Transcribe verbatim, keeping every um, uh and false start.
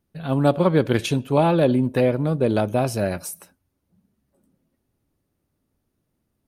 Ha una propria percentuale all'interno della Das Erste.